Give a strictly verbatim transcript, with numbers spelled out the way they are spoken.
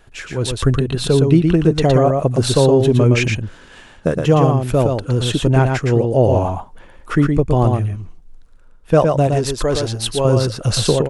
which was printed so deeply the terror of the soul's emotion that John felt a supernatural awe creep upon him, felt that his presence was a sort